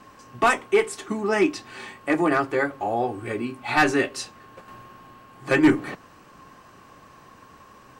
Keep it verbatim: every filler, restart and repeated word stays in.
But it's too late. Everyone out there already has it. The nuke.